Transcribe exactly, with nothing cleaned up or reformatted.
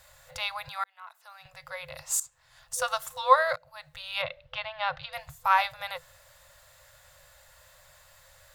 a day when you are not feeling the greatest. So the floor would be getting up even five minutes